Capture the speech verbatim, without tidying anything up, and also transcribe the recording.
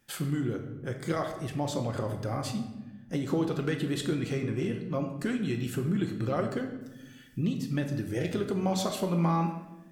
formule, kracht is massa naar gravitatie, en je gooit dat een beetje wiskundig heen en weer, dan kun je die formule gebruiken, niet met de werkelijke massa's van de maan,